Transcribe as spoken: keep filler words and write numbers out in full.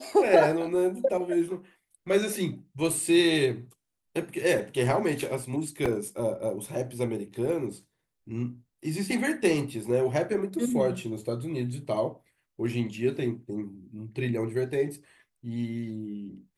É, não, não- talvez não. Mas assim, você. É porque, é, porque realmente as músicas, a- a- os raps americanos, hum, existem vertentes, né? O rap é muito Uhum. forte nos Estados Unidos e tal. Hoje em dia tem, tem um trilhão de vertentes.